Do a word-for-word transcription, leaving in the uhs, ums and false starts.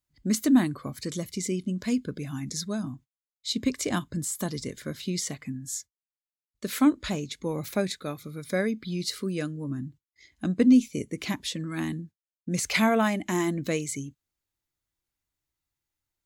Mister Mancroft had left his evening paper behind as well. She picked it up and studied it for a few seconds. The front page bore a photograph of a very beautiful young woman, and beneath it the caption ran, Miss Caroline Ann Vasey.